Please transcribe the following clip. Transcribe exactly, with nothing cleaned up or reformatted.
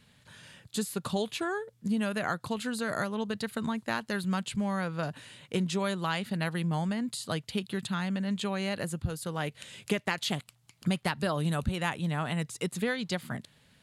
just the culture, you know, that our cultures are, are a little bit different like that. There's much more of a enjoy life in every moment, like take your time and enjoy it, as opposed to like get that check, make that bill, you know, pay that, you know, and it's it's very different.